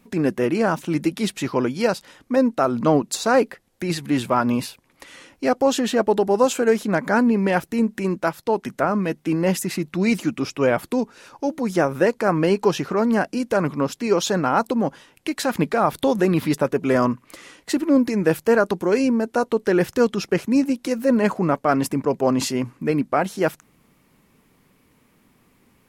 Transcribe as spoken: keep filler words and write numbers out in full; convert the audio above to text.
την εταιρεία αθλητικής ψυχολογίας Mental Note Psych της Βρισβάνης. Η απόσυρση από το ποδόσφαιρο έχει να κάνει με αυτήν την ταυτότητα, με την αίσθηση του ίδιου του του εαυτού, όπου για δέκα με είκοσι χρόνια ήταν γνωστή ως ένα άτομο και ξαφνικά αυτό δεν υφίσταται πλέον. Ξυπνούν την Δευτέρα το πρωί μετά το τελευταίο τους παιχνίδι και δεν έχουν να πάνε στην προπόνηση. Δεν υπάρχει αυτή